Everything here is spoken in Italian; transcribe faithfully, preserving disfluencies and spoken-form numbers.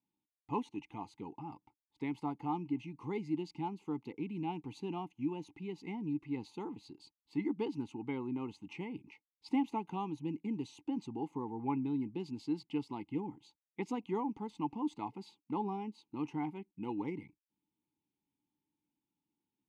Postage costs go up. Stamps dot com gives you crazy discounts for up to eighty-nine percent off U S P S and U P S services, so your business will barely notice the change. Stamps dot com has been indispensable for over one million businesses just like yours. It's like your own personal post office. No lines, no traffic, no waiting.